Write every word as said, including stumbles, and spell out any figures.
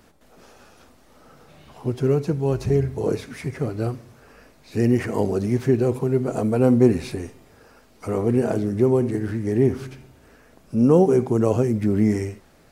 خاطرات باطل باعث میشه که آدم ذهنش آمادگی پیدا کنه به عملم برسه. بنابراین از اونجا ما جلوش گرفت. نوع گناه ها اینجوریه